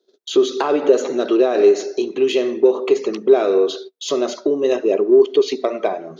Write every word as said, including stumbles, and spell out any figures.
Sus hábitats naturales incluyen bosques templados, zonas húmedas de arbustos y pantanos.